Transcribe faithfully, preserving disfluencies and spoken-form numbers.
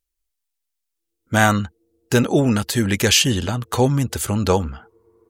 Men den onaturliga kylan kom inte från dem.